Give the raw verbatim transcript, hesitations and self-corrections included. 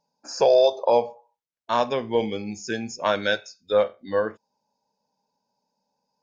thought of other women since I met the merchant.